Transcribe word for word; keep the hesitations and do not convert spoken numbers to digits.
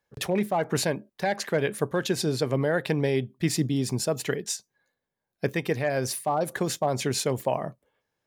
a twenty-five percent tax credit for purchases of American-made P C Bs and substrates. I think it has five co-sponsors so far.